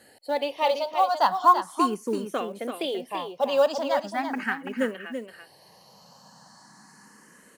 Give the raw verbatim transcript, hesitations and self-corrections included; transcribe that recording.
สวัสดีค่ะดิฉันโทรมาจากห้องสี่ศูนย์สองชั้นสี่ค่ะพอดีว่าดิฉันอยากจะแจ้งปัญหานิดนึงค่ะ